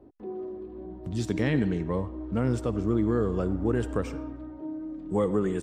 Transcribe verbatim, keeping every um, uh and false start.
just a game to me, bro. None of this stuff is really real. Like, what is pressure? What really is